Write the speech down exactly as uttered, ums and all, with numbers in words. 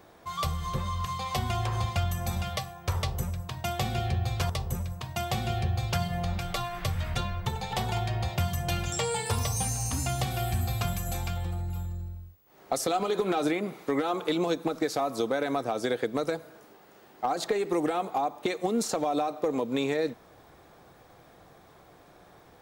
अस्सलाम वालेकुम नाजरीन, प्रोग्राम इल्म व हिकमत के साथ ज़ुबैर अहमद हाजिर खिदमत है। आज का ये प्रोग्राम आपके उन सवालात पर मबनी है